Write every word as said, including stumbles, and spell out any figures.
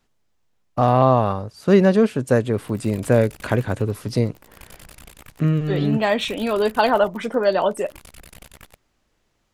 啊，所以那就是在这附近，在卡里卡特的附近。对，应嗯，该是因为我对卡里卡特不是特别了解。